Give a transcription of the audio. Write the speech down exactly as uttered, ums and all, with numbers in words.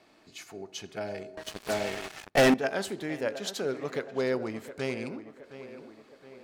for today. today. And uh, as we do that, just to look at where we've been,